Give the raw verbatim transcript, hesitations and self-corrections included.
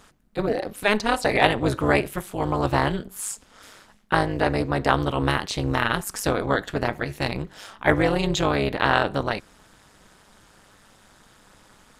it was fantastic, and it was great for formal events. And I made my dumb little matching mask, so it worked with everything. I really enjoyed uh, the like